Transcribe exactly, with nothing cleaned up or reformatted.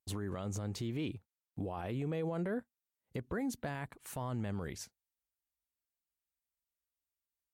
reruns on T V. Why, you may wonder? It brings back fond memories.